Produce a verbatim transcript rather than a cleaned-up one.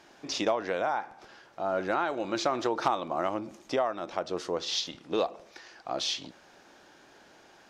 提到仁爱，呃，仁爱我们上周看了嘛，然后第二呢，他就说喜乐，啊，喜。